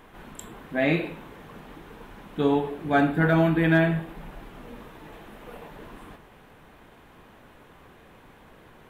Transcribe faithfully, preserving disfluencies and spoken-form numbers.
right, तो one third amount देना है,